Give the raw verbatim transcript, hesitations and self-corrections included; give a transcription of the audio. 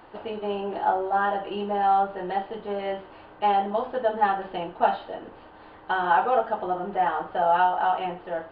Receiving a lot of emails and messages, and most of them have the same questions. Uh, I wrote a couple of them down, so I'll, I'll answer